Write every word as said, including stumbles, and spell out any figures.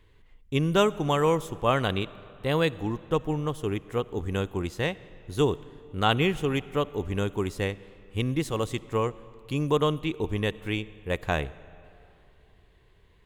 ইন্দৰ কুমাৰৰ ছুপাৰ নানীত তেওঁ এক গুৰুত্বপূৰ্ণ চৰিত্ৰত অভিনয় কৰিছে, য'ত নানীৰ চৰিত্ৰত অভিনয় কৰিছে হিন্দী চলচ্চিত্ৰৰ কিংবদন্তি অভিনেত্ৰী ৰেখাই।